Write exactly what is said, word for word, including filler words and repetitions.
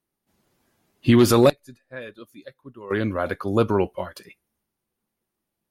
He was elected head of the Ecuadorian Radical Liberal Party.